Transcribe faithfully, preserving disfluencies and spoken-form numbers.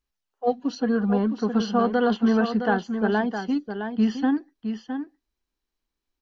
Fou posteriorment professor de les universitats de Leipzig, Giessen,